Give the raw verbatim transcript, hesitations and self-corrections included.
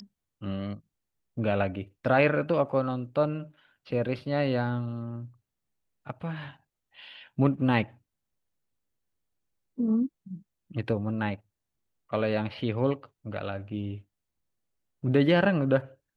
Hmm, nggak lagi. Terakhir itu aku nonton seriesnya yang apa? Moon Knight. Hmm. Itu Moon Knight. Kalau yang She-Hulk nggak lagi. Udah jarang udah.